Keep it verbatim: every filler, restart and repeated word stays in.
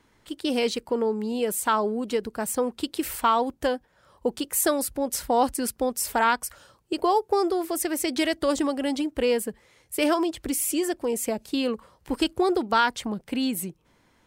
O que, que rege economia, saúde, educação, o que, que falta, o que, que são os pontos fortes e os pontos fracos. Igual quando você vai ser diretor de uma grande empresa. Você realmente precisa conhecer aquilo, porque quando bate uma crise,